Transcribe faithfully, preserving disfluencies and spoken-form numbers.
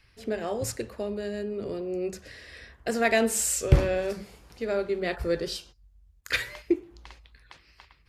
nicht mehr rausgekommen und also war ganz, äh, die war irgendwie merkwürdig.